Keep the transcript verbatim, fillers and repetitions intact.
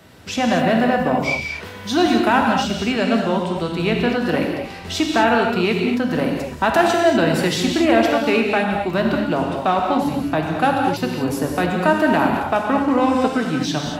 Janë e vendeve bosh. Çdo gjykat në Shqipëri dhe në botë do të jepte të drejtë. Shqiptarët do të jepnin të drejtë. Ata që mendojnë se Shqipëria është okay pa një kuvend të plotë, pa opozitë, pa gjykatë kushtetuese, pa gjykatë të lartë, pa prokuror të përgjithshëm,